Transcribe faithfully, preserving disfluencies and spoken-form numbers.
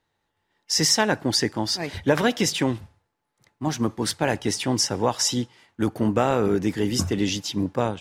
C'est ça la conséquence. Oui. La vraie question, moi je ne me pose pas la question de savoir si le combat euh, des grévistes est légitime ou pas.